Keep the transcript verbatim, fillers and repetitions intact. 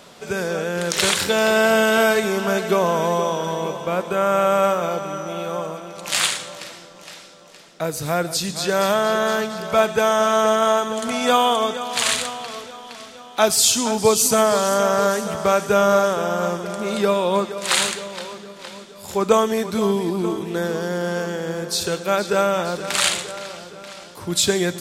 به خیمگاه بدم میاد، از هرچی جنگ بدم میاد، از شوب و سنگ بدم میاد. خدا میدونه چقدر کوچه